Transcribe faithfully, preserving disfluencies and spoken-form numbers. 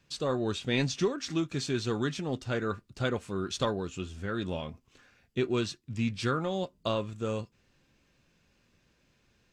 Star Wars fans, George Lucas's original title, title for Star Wars was very long. It was The Journal of the